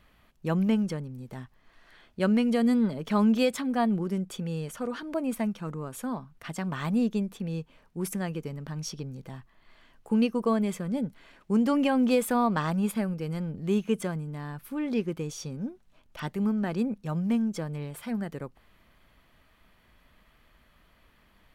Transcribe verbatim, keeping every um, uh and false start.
연맹전입니다. 연맹전은 경기에 참가한 모든 팀이 서로 한 번 이상 겨루어서 가장 많이 이긴 팀이 우승하게 되는 방식입니다. 국립국어원에서는 운동 경기에서 많이 사용되는 리그전이나 풀리그 대신 다듬은 말인 연맹전을 사용하도록